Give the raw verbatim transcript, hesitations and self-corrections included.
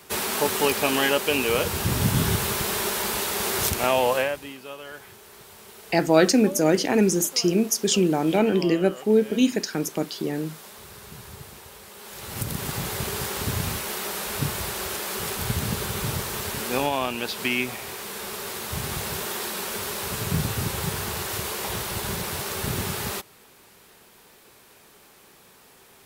hopefully come right up into it. Now we'll add these other. Er wollte mit solch einem System zwischen London und Liverpool Briefe transportieren. Go on, Miss B.